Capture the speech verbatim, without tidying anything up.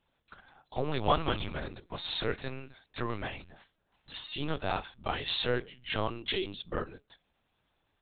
Only one monument was certain to remain, the cenotaph by Sir John James Burnet.